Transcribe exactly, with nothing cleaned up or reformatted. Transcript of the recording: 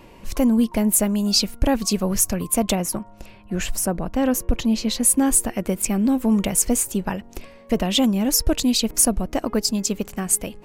W ten weekend zamieni się w prawdziwą stolicę jazzu. Już w sobotę rozpocznie się szesnasta edycja Novum Jazz Festival. Wydarzenie rozpocznie się w sobotę o godzinie dziewiętnastej.